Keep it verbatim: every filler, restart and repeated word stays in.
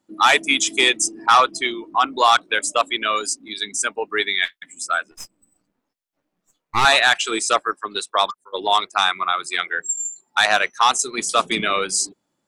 I teach kids how to unblock their stuffy nose using simple breathing exercises. I actually suffered from this problem for a long time when I was younger. I had a constantly stuffy nose